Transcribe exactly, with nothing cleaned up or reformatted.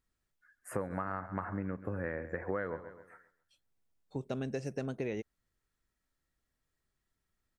son más, más minutos de, de juego. Justamente ese tema quería